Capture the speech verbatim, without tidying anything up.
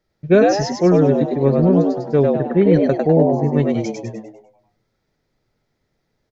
Навигация использует эти возможности для укрепления такого взаимодействия.